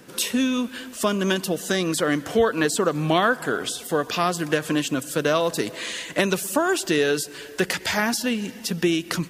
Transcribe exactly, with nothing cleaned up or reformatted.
Two fundamental things are important as sort of markers for a positive definition of fidelity. And the first is the capacity to be completely